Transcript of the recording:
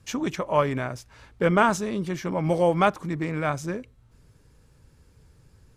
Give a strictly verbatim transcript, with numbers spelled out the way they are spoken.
چوبی که آینه است. به محض اینکه شما مقاومت کنی به این لحظه،